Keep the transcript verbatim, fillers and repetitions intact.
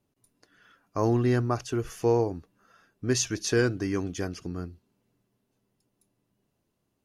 "Only a matter of form, miss," returned the young gentleman.